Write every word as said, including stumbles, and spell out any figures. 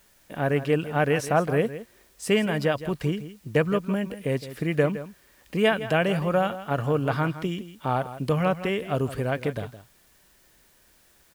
ᱟᱨᱮᱜᱮᱞ ᱟᱨᱮ ᱥᱟᱞ ᱨᱮ ᱥᱮᱱ ᱟᱡᱟᱜ ᱯᱩᱛᱷᱤ ᱰᱮᱵᱷᱮᱞᱚᱯᱢᱮᱱᱴ ᱮᱡ ᱯᱷᱨᱤᱰᱚᱢ ᱨᱮᱭᱟᱜ ᱫᱟᱲᱮ ᱦᱚᱨᱟ ᱟᱨᱦᱚᱸ ᱞᱟᱦᱟᱱᱛᱤ ᱟᱨ ᱫᱚᱦᱲᱟᱛᱮ ᱟᱹᱨᱩᱯᱷᱮᱨᱟ ᱠᱮᱫᱟ ᱾